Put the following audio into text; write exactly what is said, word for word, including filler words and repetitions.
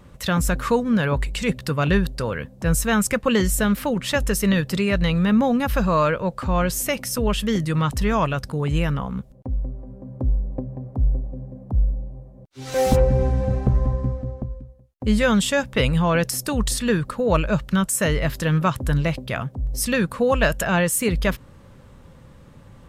transaktioner och kryptovalutor. Den svenska polisen fortsätter sin utredning med många förhör och har sex års videomaterial att gå igenom. I Jönköping har ett stort slukhål öppnat sig efter en vattenläcka. Slukhålet är cirka